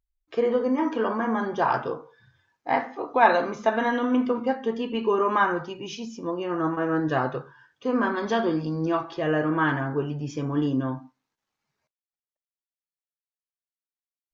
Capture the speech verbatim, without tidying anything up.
credo che neanche l'ho mai mangiato. Eh, f- guarda, mi sta venendo in mente un piatto tipico romano, tipicissimo, che io non ho mai mangiato. Tu hai mai mangiato gli gnocchi alla romana, quelli di semolino?